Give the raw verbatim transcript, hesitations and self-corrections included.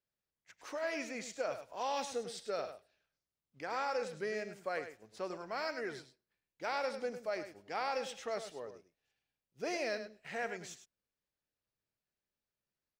Crazy stuff, awesome stuff. God has been faithful. So the reminder is, God has been faithful. God is trustworthy. Then, having